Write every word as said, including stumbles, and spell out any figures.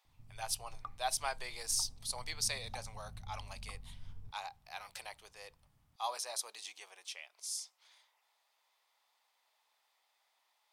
And that's one. That's my biggest. So when people say it doesn't work, I don't like it. I I don't connect with it. I always ask, "What did you give it a chance?"